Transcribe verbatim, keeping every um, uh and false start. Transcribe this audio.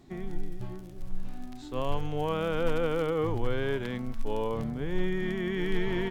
somewhere waiting for me.